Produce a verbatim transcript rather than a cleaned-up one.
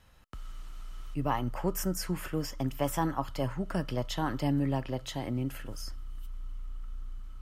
Über einen kurzen Zufluss entwässern auch der Hooker-Gletscher und der Müller-Gletscher in den Fluss.